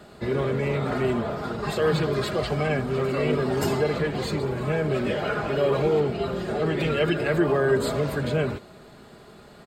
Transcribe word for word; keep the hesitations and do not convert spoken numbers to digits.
You know what I mean? I mean, Mister Irsay was a special man, you know what I mean? And we dedicated the season to him, and, you know, the whole, everything, everything, everywhere, it's went for Jim.